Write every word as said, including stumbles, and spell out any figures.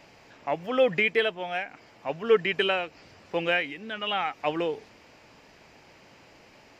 அவ்வளோ டீட்டெயிலாக போங்க, அவ்வளோ டீட்டெயிலாக போங்க, என்னென்னலாம் அவ்வளோ